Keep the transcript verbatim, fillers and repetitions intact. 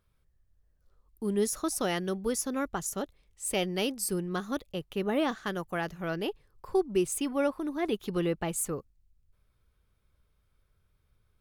ঊনৈছ শ ছয়ান্নব্বৈ চনৰ পাছত চেন্নাইত জুন মাহত একেবাৰে আশা নকৰা ধৰণে খুব বেছি বৰষুণ হোৱা দেখিবলৈ পাইছোঁ।